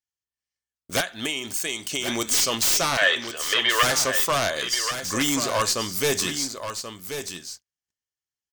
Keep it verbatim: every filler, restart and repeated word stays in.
That main thing came with some sides, with maybe some rice or fries, greens or some veggies, or some veggies.